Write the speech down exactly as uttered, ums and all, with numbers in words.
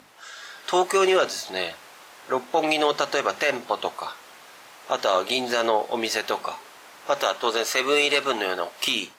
東京にはですね、六本木の例えば店舗とか、あとは銀座のお店とか、あとは当然セブンイレブンのような大きい